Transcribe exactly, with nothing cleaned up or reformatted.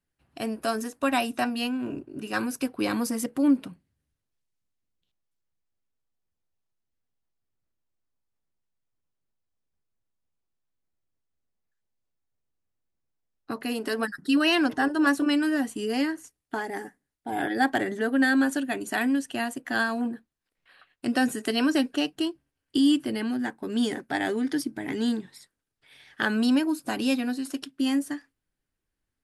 Entonces, por ahí también, digamos que cuidamos ese punto. Ok, entonces, bueno, aquí voy anotando más o menos las ideas para, para, ¿verdad? Para luego nada más organizarnos qué hace cada una. Entonces, tenemos el queque y tenemos la comida para adultos y para niños. A mí me gustaría, yo no sé usted qué piensa,